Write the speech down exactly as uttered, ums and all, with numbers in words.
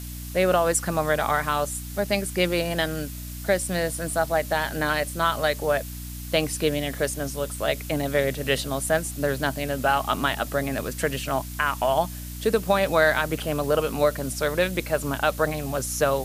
they would always come over to our house for Thanksgiving and Christmas and stuff like that. Now, it's not like what Thanksgiving and Christmas looks like in a very traditional sense. There's nothing about my upbringing that was traditional at all, to the point where I became a little bit more conservative because my upbringing was so